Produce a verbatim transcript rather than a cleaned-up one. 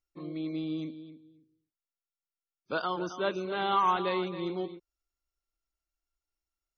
فأرسلنا عليهم